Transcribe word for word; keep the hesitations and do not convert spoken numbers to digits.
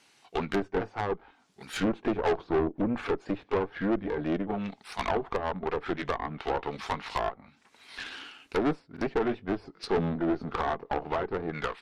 und bist deshalb und fühlst dich auch so unverzichtbar für die Erledigung von Aufgaben oder für die Beantwortung von Fragen. Das ist sicherlich bis zum gewissen Grad auch weiterhin der